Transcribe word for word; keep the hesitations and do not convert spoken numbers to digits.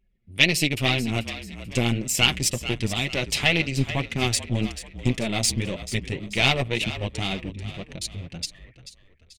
Wenn es dir gefallen hat, dann sag es doch bitte weiter, teile diesen Podcast und hinterlass mir doch bitte, egal auf welchem Portal du diesen Podcast gehört hast,